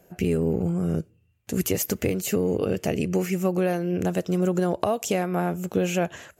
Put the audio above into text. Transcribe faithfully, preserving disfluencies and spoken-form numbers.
bił dwudziestu pięciu talibów i w ogóle nawet nie mrugnął okiem, a w ogóle, że